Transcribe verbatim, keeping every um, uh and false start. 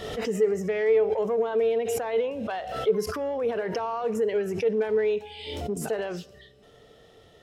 because it was very overwhelming and exciting, but it was cool. We had our dogs, and it was a good memory instead of